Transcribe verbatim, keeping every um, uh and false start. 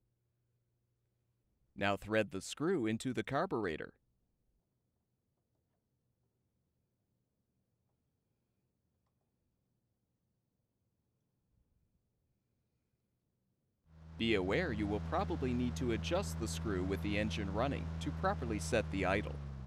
Now thread the screw into the carburetor. Be aware you will probably need to adjust the screw with the engine running to properly set the idle.